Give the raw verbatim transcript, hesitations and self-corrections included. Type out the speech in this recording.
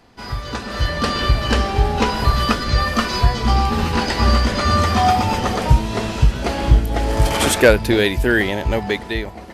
Just got a two eighty-three in it, no big deal.